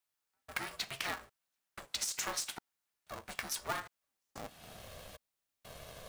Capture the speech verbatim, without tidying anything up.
Going to become distrustful because one